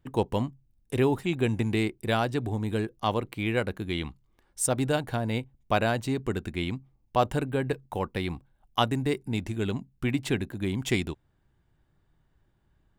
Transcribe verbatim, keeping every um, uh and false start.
കൊപ്പം രോഹിൽഖണ്ഡിന്റെ രാജഭൂമികൾ അവർ കീഴടക്കുകയും സബിത ഖാനെ പരാജയപ്പെടുത്തുകയും പഥർഗഡ് കോട്ടയും അതിന്റെ നിധികളും പിടിച്ചെടുക്കുകയും ചെയ്തു.